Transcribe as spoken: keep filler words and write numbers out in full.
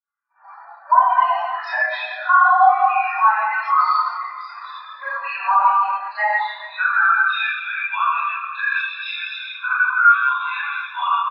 Protection. Really wanting your protection. You don't have to really want your protection. Choose Apple Version multi-action one.